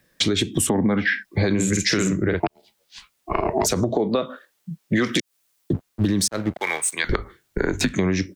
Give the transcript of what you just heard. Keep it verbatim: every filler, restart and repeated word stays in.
karşılaşıp bu sorunları henüz bir çözüm üret. Mesela bu konuda yurt dışı bilimsel bir konu olsun ya da e, teknolojik